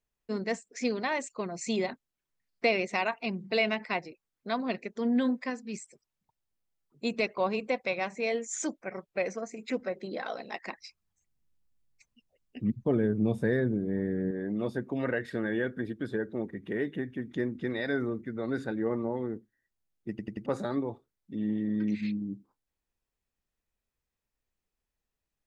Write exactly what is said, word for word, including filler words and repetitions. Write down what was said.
un des- si una desconocida te besara en plena calle, una mujer que tú nunca has visto, y te coge y te pega así el súper beso así chupeteado en la calle. Híjole, no sé, eh, no sé cómo reaccionaría al principio, sería como que, ¿qué? ¿Qué, qué- quién, quién eres? ¿Dó- ¿De dónde salió? ¿No? ¿Qué, qué, qué está pasando? Y